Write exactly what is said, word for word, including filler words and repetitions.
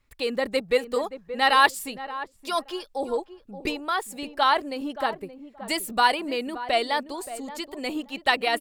ਕੇਂਦਰ ਦੇ ਬਿੱਲ ਤੋਂ ਨਾਰਾਜ਼ ਸੀ ਕਿਉਂਕਿ ਉਹ ਬੀਮਾ ਸਵੀਕਾਰ ਨਹੀਂ ਕਰਦੇ ਜਿਸ ਬਾਰੇ ਮੈਨੂੰ ਪਹਿਲਾਂ ਤੋਂ ਸੂਚਿਤ ਨਹੀਂ ਕੀਤਾ ਗਿਆ ਸੀ।